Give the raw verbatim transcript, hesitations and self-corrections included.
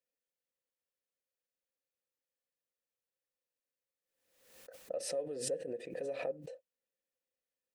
أصل هو بالذات إن في كذا حد